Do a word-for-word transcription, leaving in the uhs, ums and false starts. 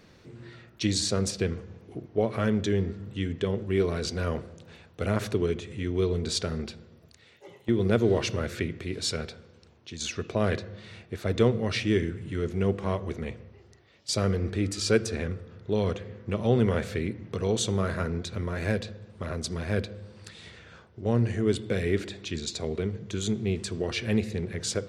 Jesus answered him, "What I'm doing you don't realize now, but afterward you will understand." "You will never wash my feet," Peter said. Jesus replied, "If I don't wash you, you have no part with me." Simon Peter said to him, "Lord, not only my feet, but also my hand and my head, my hands and my head." "One who has bathed," Jesus told him, "doesn't need to wash anything except